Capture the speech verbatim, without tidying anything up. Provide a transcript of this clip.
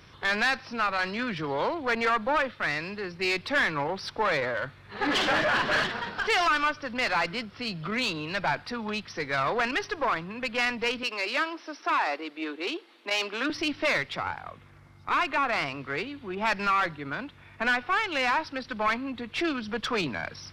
And that's not unusual when your boyfriend is the eternal square. Still, I must admit I did see green about two weeks ago when Mister Boynton began dating a young society beauty named Lucy Fairchild. I got angry, we had an argument, and I finally asked Mister Boynton to choose between us.